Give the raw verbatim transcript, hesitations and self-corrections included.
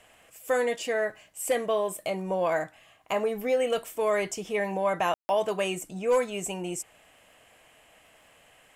furniture, symbols, and more. And we really look forward to hearing more about all the ways you're using these